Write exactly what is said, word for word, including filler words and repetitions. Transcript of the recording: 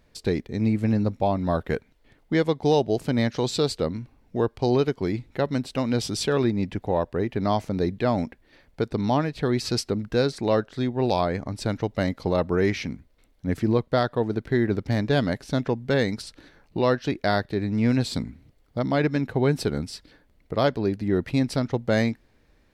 estate and even in the bond market. We have a global financial system where politically governments don't necessarily need to cooperate, and often they don't, but the monetary system does largely rely on central bank collaboration. And if you look back over the period of the pandemic, central banks largely acted in unison. That might have been coincidence, but I believe the European Central Bank,